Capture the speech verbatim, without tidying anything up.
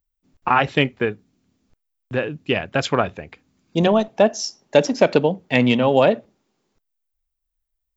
I think that that yeah, that's what I think. You know what? That's that's acceptable. And you know what?